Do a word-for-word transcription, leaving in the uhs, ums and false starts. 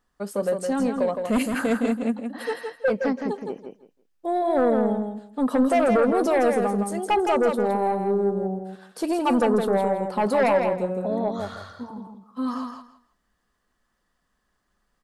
벌써 내 취향일 것 같아. 괜찮지? 어, 난 감자를 너무 좋아해서 난 찐감자도 좋아하고 튀긴 감자도 좋아하고 다 좋아하거든. 어.